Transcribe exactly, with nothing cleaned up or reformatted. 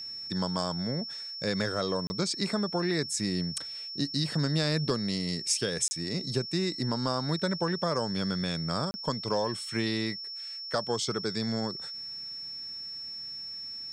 τη μαμά μου ε, μεγαλώνοντας, είχαμε πολύ έτσι, είχαμε μια έντονη σχέση, γιατί η μαμά μου ήταν πολύ παρόμοια με μένα, control freak, κάπως ρε παιδί μου,